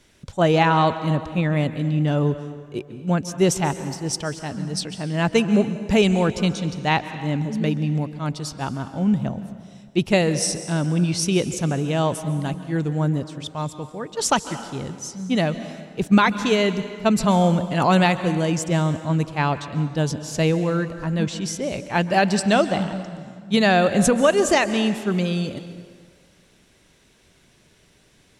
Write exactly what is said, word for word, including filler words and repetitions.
play out in a parent, and you know, it, once this happens, this starts happening, this starts happening. And I think more, paying more attention to that for them has made me more conscious about my own health, because um, when you see it in somebody else and like you're the one that's responsible for it, just like your kids, you know, if my kid comes home and automatically lays down on the couch and doesn't say a word, I know she's sick. I, I just know that, you know. And so what does that mean for me?